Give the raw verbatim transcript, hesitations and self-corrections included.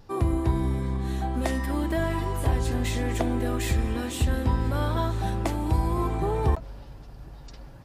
迷途的人在城市中丢失了什么？